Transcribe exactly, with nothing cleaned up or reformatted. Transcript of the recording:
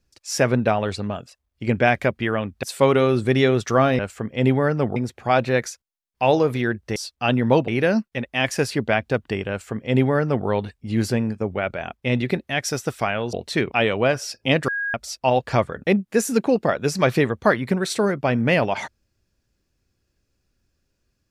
seven dollars a month. You can back up your own photos, videos, drawings from anywhere in the world, projects, all of your data on your mobile data, and access your backed up data from anywhere in the world using the web app. And you can access the files too. iOS, Android apps, all covered. And this is the cool part. This is my favorite part. You can restore it by mail.